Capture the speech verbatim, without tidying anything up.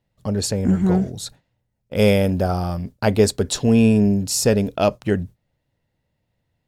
understanding mm-hmm. their goals. And um, I guess between setting up your